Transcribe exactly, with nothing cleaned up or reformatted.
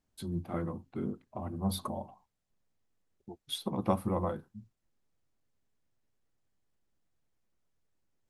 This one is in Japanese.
図みたいのってありますか？どうしたらダフらない？